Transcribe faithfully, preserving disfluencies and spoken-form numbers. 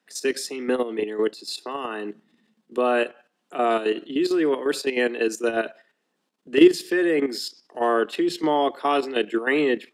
sixteen millimeter, which is fine. But uh, usually what we're seeing is that these fittings are too small, causing a drainage